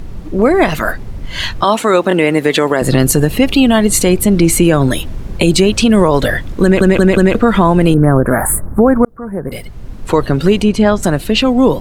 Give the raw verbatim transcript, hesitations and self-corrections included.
wherever. Offer open to individual residents of the fifty United States and D C only. Age eighteen or older. Limit, limit, limit, limit per home and email address. Void where prohibited. For complete details and official rules,